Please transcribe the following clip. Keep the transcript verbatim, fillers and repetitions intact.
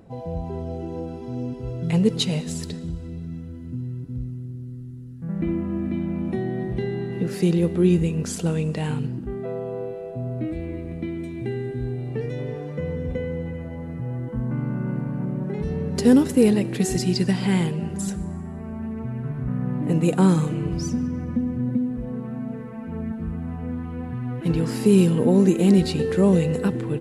and the chest. You feel your breathing slowing down. Turn off the electricity to the hands and the arms, and you'll feel all the energy drawing upward